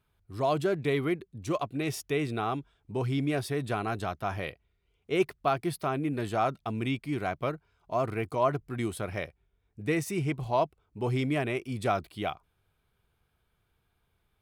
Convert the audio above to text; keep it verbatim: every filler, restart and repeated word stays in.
Roger David جو اپنے stage نام بوہیمیا سے جانا جاتا ہے ایک پاکستانی نژاد امریکی ریپر اور ریکارڈ پروڈیوسر ہے دیسی ہپ ہاپ بوہیمیا نے ایجاد کیا.